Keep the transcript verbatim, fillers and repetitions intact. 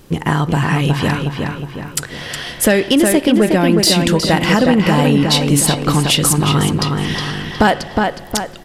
our behaviour. So in a so second, in a we're, second going we're going to talk about how to engage this subconscious mind. mind. But, but, but